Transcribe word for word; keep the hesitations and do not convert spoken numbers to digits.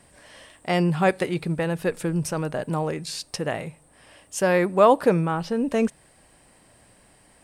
and hope that you can benefit from some of that knowledge today. So welcome, Martin. Thanks.